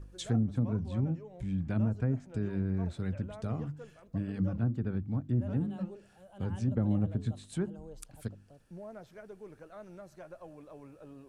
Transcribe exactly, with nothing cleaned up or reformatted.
Je fais une émission de radio, puis dans ma tête, ça aurait été plus tard, mais madame qui est avec moi, Evelyne, a dit, ben on l'a fait tout de suite. Fait